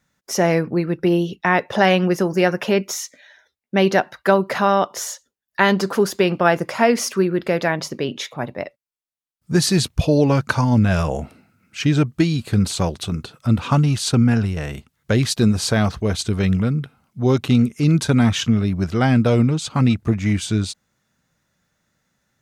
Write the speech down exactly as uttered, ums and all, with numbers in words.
So we would be out playing with all the other kids, made up go-karts. And of course, being by the coast, we would go down to the beach quite a bit. This is Paula Carnell. She's a bee consultant and honey sommelier based in the southwest of England, working internationally with landowners, honey producers,